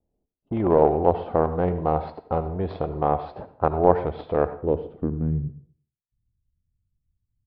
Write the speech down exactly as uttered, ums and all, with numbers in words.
Hero lost her mainmast and mizzenmast, and Worcester lost her main.